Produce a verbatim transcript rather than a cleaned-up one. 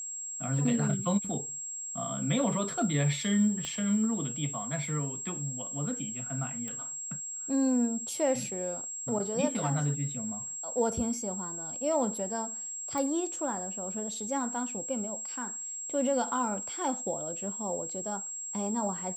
然后就给的很嗯丰富，呃，没有说特别深深入的地方，但是对我我自己已经很满意了。嗯，确嗯实，我嗯，觉得它，你喜欢它的剧情吗？呃我挺喜欢的，因为我觉得它一出来的时候说，实际上当时我并没有看，就这个二太火了之后，我觉得，哎，那我还